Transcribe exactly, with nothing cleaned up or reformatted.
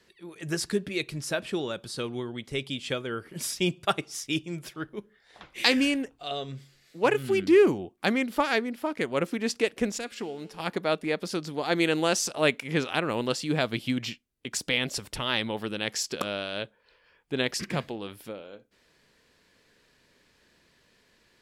This could be a conceptual episode where we take each other scene by scene through. I mean, um, what if mm. we do? I mean, fu- I mean, fuck it. What if we just get conceptual and talk about the episodes? I mean, unless like, because I don't know, unless you have a huge expanse of time over the next, uh, the next couple of. Uh...